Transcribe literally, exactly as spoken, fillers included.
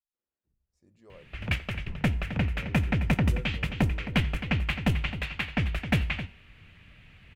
C'est dur à dire.